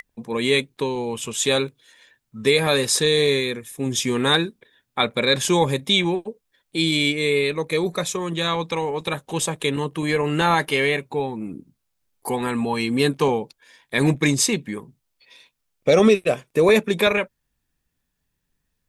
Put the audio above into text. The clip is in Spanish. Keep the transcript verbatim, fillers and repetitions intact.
un proyecto social deja de ser funcional al perder su objetivo y eh, lo que busca son ya otro- otras cosas que no tuvieron nada que ver con, con el movimiento en un principio. Pero mira, te voy a explicar